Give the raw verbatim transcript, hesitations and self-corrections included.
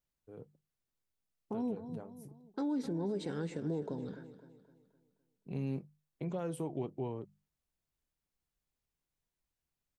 的的人这哦，样子。那为什么会想要选木工啊？嗯，应该是说我我